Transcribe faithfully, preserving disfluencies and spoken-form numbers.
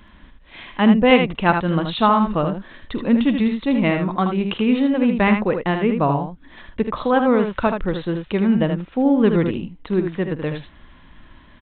and begged Captain Lachambre to introduce to him, on the occasion of a banquet and a ball, the cleverest cut-purses given them full liberty to exhibit their